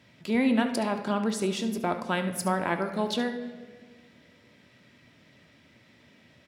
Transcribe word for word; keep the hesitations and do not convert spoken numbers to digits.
Gearing up to have conversations about climate-smart agriculture?